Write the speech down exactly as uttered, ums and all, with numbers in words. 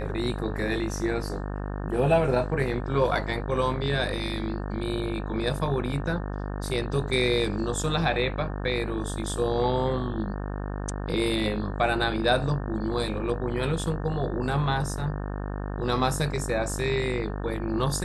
Qué rico, qué delicioso. Yo la verdad, por ejemplo, acá en Colombia, em, mi comida favorita, siento que no son las arepas, pero sí son em, para Navidad los buñuelos. Los buñuelos son como una masa, una masa que se hace, pues no sé.